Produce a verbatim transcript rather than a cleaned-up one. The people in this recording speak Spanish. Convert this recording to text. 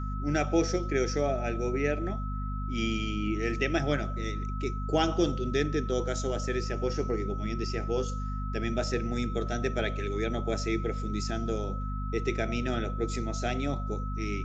un apoyo, creo yo, al gobierno. Y el tema es, bueno, que, que cuán contundente en todo caso va a ser ese apoyo, porque como bien decías vos, también va a ser muy importante para que el gobierno pueda seguir profundizando este camino en los próximos años, y